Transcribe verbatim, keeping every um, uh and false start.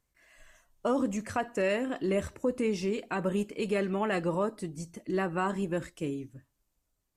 Hors du cratère, l'aire protégée abrite également la grotte dite Lava River Cave.